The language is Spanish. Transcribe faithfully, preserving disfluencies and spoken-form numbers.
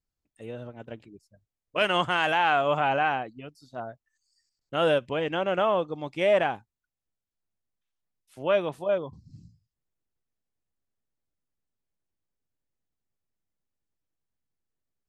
Ellos se van a tranquilizar. Bueno, ojalá, ojalá, yo tú sabes. No, después, no, no, no, como quiera. Fuego, fuego.